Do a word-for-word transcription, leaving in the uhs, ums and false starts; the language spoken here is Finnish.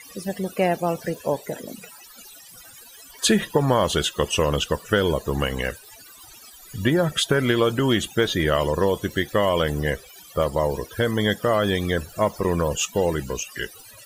Isät lukee Walfrid Åkerlund. Tsihko maasiskotsonesko kvellatumenge. Diak stellilo dui specialo rootipi kaalenge, tavaurut hemminge kaajenge, apruno skooliboske.